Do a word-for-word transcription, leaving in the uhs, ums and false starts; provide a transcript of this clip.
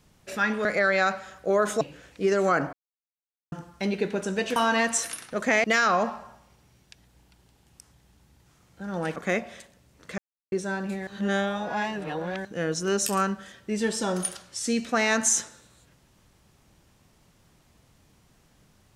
fine water area or either one. And you could put some vitriol on it. Okay, now, I don't like, okay, these on here. No, I don't. There's this one. These are some sea plants.